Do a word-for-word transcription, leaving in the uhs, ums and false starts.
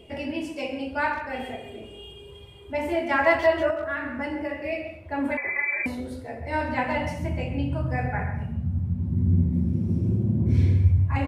की भी इस टेक्निक को आप कर सकते हैं। वैसे ज़्यादातर लोग आँख बंद करके कंफर्टेबल महसूस करते हैं और ज़्यादा अच्छे से टेक्निक को कर पाते हैं।